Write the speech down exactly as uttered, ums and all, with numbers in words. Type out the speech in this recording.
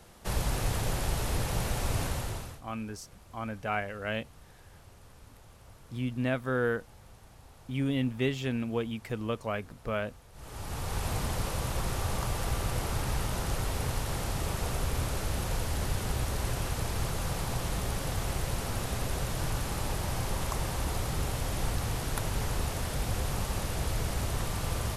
on this on a diet, right? You'd never you envision what you could look like, but